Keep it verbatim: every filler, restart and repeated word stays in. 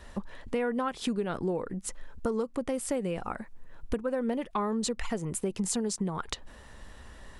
They are not Huguenot lords, but look what they say they are. But whether men-at-arms or peasants, they concern us not.